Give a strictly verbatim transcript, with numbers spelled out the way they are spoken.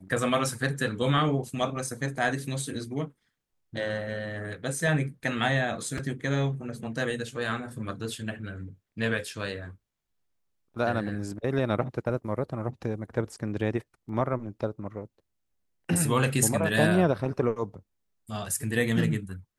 كذا مرة سافرت الجمعة، وفي مرة سافرت عادي في نص الأسبوع. آه بس يعني كان معايا أسرتي وكده، وكنا في منطقة بعيدة شوية عنها، فما رضيتش إن إحنا نبعد شوية يعني. لا انا آه بالنسبه لي انا رحت ثلاث مرات. انا رحت مكتبه اسكندريه دي في مره من الثلاث مرات. بس بقول لك إيه، ومره تانية اسكندرية. دخلت القبه. آه اسكندرية جميلة جدا.